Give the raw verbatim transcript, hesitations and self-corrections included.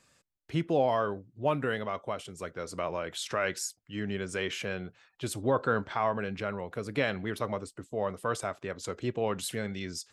people are wondering about questions like this, about like strikes, unionization, just worker empowerment in general. Because again, we were talking about this before in the first half of the episode, people are just feeling these